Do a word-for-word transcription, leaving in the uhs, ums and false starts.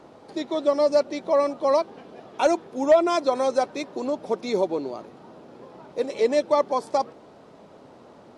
জাতিকো জনজাতিকৰণ কৰক আৰু পুৰণা জনজাতি কোনো ক্ষতি হ'ব নোৱাৰে এনেকুৱা প্ৰস্তাৱ